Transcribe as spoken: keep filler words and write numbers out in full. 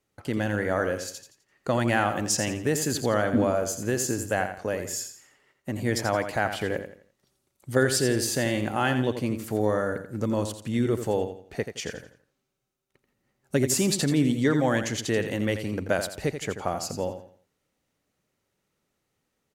documentary artist going out and saying, this is where I was, this is that place, and here's how I captured it, versus saying, I'm looking for the most beautiful picture. Like, it seems to me that you're more interested in making the best picture possible.